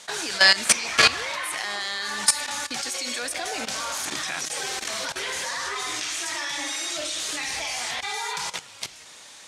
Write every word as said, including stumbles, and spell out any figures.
He learns new things and he just enjoys coming. Fantastic.